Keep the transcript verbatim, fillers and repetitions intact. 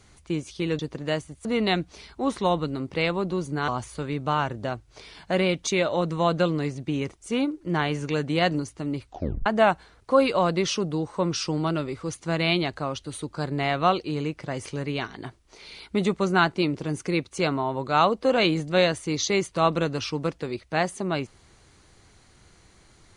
iz hiljadu četrdeset godine u slobodnom prevodu zna glasovi barda. Reč je o dvodalnoj zbirci, na izgled jednostavnih komada, koji odišu duhom Šumanovih ostvarenja kao što su Karneval ili Krajslerijana. Među poznatijim transkripcijama ovog autora izdvaja se i šest obrada Šubertovih pesama iz